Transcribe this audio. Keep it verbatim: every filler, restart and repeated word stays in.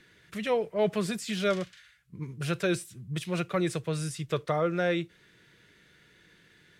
Powiedział o opozycji, że, że to jest być może koniec opozycji totalnej.